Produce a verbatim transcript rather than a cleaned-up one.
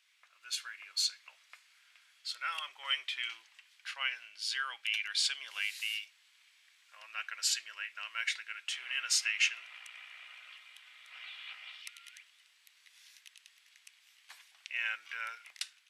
of this radio signal. So now I'm going to try and zero beat or simulate the, no, I'm not going to simulate now, I'm actually going to tune in a station. And uh,